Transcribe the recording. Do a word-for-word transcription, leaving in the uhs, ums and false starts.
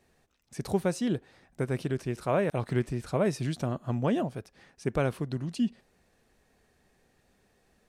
C'est trop facile d'attaquer le télétravail, alors que le télétravail, c'est juste un, un moyen, en fait. C'est pas la faute de l'outil.